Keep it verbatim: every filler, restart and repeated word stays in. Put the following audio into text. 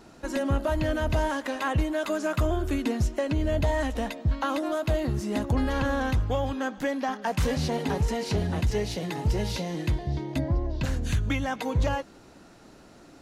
Sema panya na paka, adina kosa confidence, enina data, au mapenzi hakuna. Wa unapenda attention, attention, attention, attention, bila kujali.